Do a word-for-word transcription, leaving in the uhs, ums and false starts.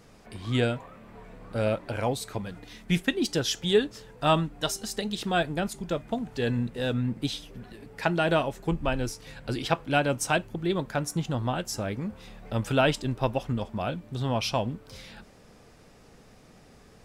hier äh, rauskommen. Wie finde ich das Spiel? Ähm, das ist, denke ich mal, ein ganz guter Punkt, denn ähm, ich kann leider aufgrund meines, also ich habe leider Zeitprobleme und kann es nicht nochmal zeigen. Ähm, vielleicht in ein paar Wochen nochmal. Müssen wir mal schauen.